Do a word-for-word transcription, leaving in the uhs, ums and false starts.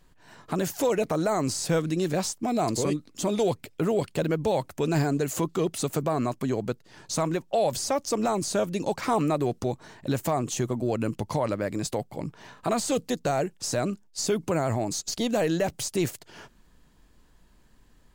Han är före detta landshövding i Västmanland som, som låk, råkade med bakbundna händer fucka upp så förbannat på jobbet så han blev avsatt som landshövding och hamnade då på Elefantkyrkogården på Karlavägen i Stockholm. Han har suttit där sen, sug på det här Hans, skriv det här i läppstift.